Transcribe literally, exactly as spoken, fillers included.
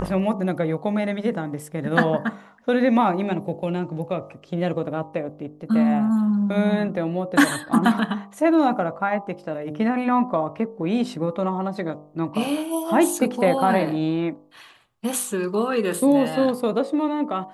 私思ってなんか横目で見てたんですけれど、それでまあ今のここなんか僕は気になることがあったよって言ってうーて、うーんっん。て思ってたら、あの、セドナから帰ってきたらいきなりなんか結構いい仕事の話がなんかえー、入っすてきて彼ごい。に、え、すごいですそうそうね。そう、私もなんか、